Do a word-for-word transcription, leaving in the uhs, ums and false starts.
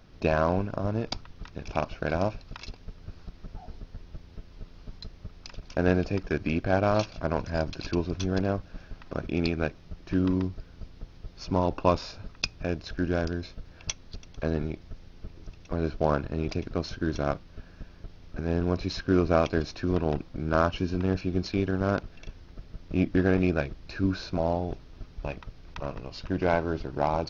down on it, it pops right off. And then to take the D-pad off, I don't have the tools with me right now, but you need like two small plus head screwdrivers, and then you, or there's one, and you take those screws out. And then once you screw those out, there's two little notches in there, if you can see it or not. You, you're going to need like two small, like, I don't know, screwdrivers or rods